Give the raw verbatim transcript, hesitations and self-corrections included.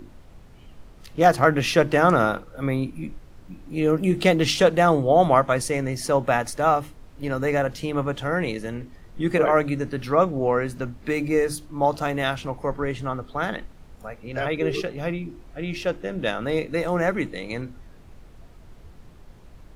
Yeah, it's hard to shut down a. I mean, you, you know, you can't just shut down Walmart by saying they sell bad stuff. You know, they got a team of attorneys, and you could right. argue that the drug war is the biggest multinational corporation on the planet. Like, you know, Absolutely. how are you going to shut? How do you how do you shut them down? They they own everything, and